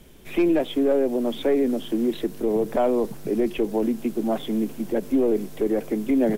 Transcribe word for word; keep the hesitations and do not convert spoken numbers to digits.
Sin la ciudad de Buenos Aires no se hubiese provocado el hecho político más significativo de la historia argentina,